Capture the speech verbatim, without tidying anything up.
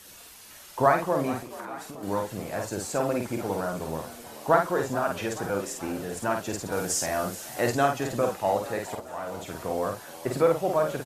Grindcore means the absolute world to me, as does so many people around the world. Grindcore is not just about speed, it's not just about a sound, and it's not just about politics or violence or gore. It's about a whole bunch of